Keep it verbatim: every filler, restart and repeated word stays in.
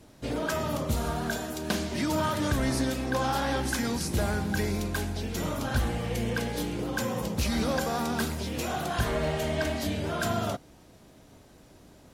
You are the reason why I'm still standing. Jehovah.